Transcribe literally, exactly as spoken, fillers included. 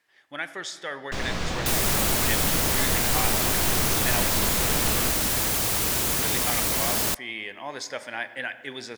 When I first started working at this restaurant, it was really hot, and I was really hot on philosophy and all this stuff, and I and I, it was a